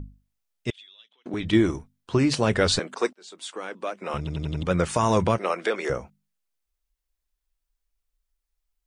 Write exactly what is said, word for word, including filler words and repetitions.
If you like what we do, please like us and click the subscribe button on and the follow button on Vimeo.